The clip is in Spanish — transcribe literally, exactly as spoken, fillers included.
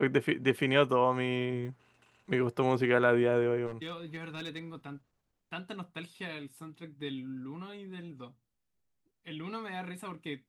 Defi- definió todo mi, mi gusto musical a día de hoy, weón. Yo, yo de verdad le tengo tan, tanta nostalgia al soundtrack del uno y del dos. El uno me da risa porque